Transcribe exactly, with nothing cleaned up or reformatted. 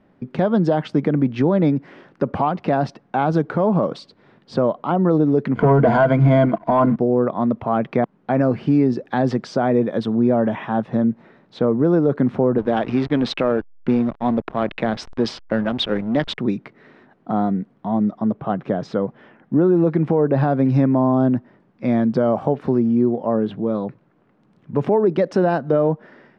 Kevin's actually going to be joining the podcast as a co-host. So I'm really looking forward to having him on board on the podcast. I know he is as excited as we are to have him. So really looking forward to that. He's going to start being on the podcast this, or I'm sorry, next week um, on, on the podcast. So really looking forward to having him on, and uh, hopefully you are as well. Before we get to that, though,